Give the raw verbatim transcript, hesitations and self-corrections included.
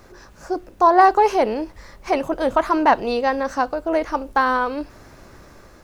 คือตอนแรกก็เห็นเห็นคนอื่นเขาทำแบบนี้กันนะคะก็ก็เลยทำตาม